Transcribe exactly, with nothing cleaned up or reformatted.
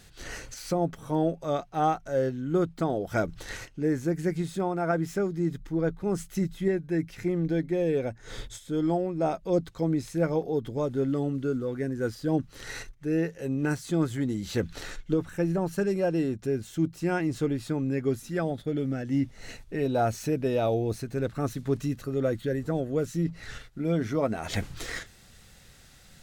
s'en prend euh, à euh, l'OTAN. Les exécutions en Arabie Saoudite pourraient constituer des crimes de guerre, selon la haute commissaire aux droits de l'homme de l'Organisation des Nations Unies. Le président sénégalais soutient une solution négociée entre le Mali et la C E D E A O. C'était les principaux titres de l'actualité. En voici le journal.